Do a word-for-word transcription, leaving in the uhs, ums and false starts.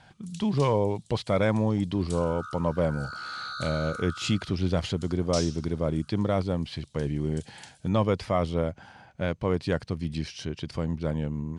Dużo po staremu i dużo po nowemu. Ci, którzy zawsze wygrywali, wygrywali tym razem, się pojawiły nowe twarze. Powiedz, jak to widzisz, czy, czy twoim zdaniem